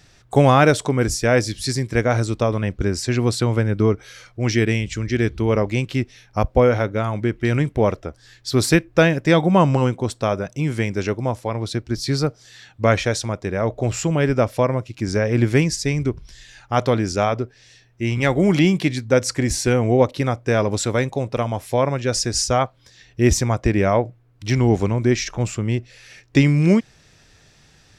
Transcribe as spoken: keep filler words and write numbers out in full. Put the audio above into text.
com áreas comerciais e precisa entregar resultado na empresa, seja você um vendedor, um gerente, um diretor, alguém que apoia o R H, um B P, não importa. Se você tá, tem alguma mão encostada em vendas de alguma forma, você precisa baixar esse material, consuma ele da forma que quiser, ele vem sendo atualizado. E em algum link de, da descrição ou aqui na tela, você vai encontrar uma forma de acessar esse material. De novo, não deixe de consumir. Tem muito...